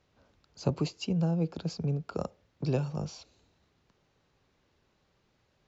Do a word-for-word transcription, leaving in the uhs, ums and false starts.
запусти навык разминка для глаз